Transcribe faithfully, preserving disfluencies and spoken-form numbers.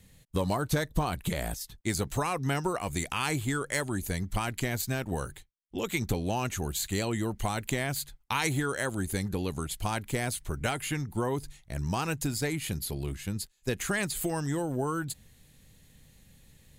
The MarTech Podcast is a proud member of the I Hear Everything Podcast Network. Looking to launch or scale your podcast? I Hear Everything delivers podcast production, growth, and monetization solutions that transform your words